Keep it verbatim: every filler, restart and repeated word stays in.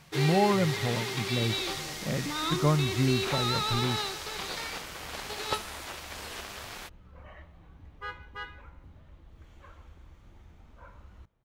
More importantly, uh, the guns used by your police.